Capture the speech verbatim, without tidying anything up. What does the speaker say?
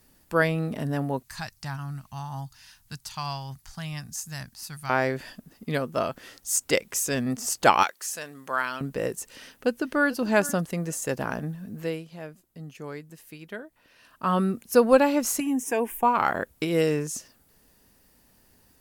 spring, and then we'll cut down all the tall plants that survive, you know, the sticks and stalks and brown bits. But the birds will have something to sit on. They have enjoyed the feeder. Um, so what I have seen so far is